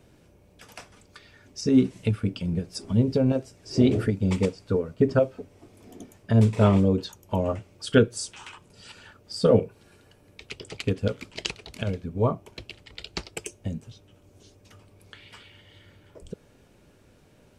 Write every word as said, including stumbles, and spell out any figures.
see if we can get on internet, see if we can get to our GitHub and download our scripts. So GitHub, Eric Dubois, enter.